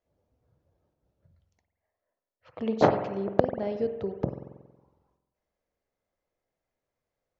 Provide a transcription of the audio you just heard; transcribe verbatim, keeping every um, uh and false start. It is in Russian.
включи клипы на ютуб